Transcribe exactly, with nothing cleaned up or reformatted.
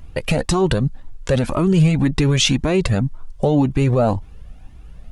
The cat told him that if only he would do as she bade him, all would be well.